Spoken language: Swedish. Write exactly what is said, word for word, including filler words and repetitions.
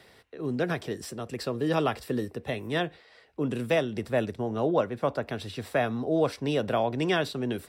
under den här krisen. Att liksom vi har lagt för lite pengar under väldigt, väldigt många år. Vi pratar kanske tjugofem års neddragningar som vi nu